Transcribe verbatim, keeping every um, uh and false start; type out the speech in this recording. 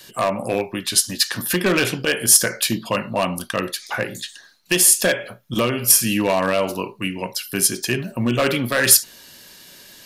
um, or we just need to configure a little bit, is step two point one, the go to page. This step loads the U R L that we want to visit in, and we're loading very